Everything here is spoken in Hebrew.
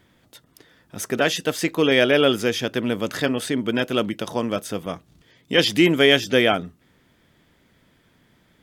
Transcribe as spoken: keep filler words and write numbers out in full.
אז כדאי שתפסיקו לילל על זה שאתם לבדכם נושאים בנטל הביטחון והצבא. יש דין ויש דיין.